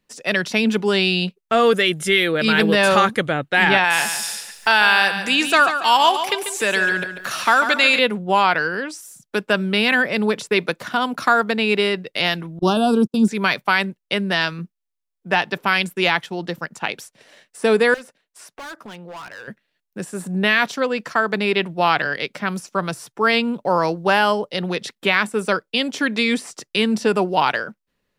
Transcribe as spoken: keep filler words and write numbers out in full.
interchangeably. Oh, they do, and I will though, talk about that. Yeah. Uh, uh, these, these are, are all considered, considered carbonated waters, but the manner in which they become carbonated and what other things you might find in them, that defines the actual different types. So there's sparkling water. This is naturally carbonated water. It comes from a spring or a well in which gases are introduced into the water.